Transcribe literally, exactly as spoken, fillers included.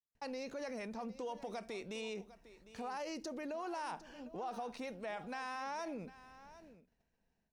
อันนี้ก็ยังเห็นทำตัวปกติดีใครจะไปรู้ล่ะว่าเขาคิดแบบนั้น